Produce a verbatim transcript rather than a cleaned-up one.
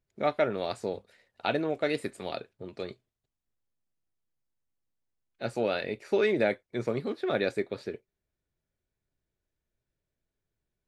がわかるのは、そう。あれのおかげ説もある。本当に。あ、そうだね。そういう意味では、そう、日本酒周りは成功してる。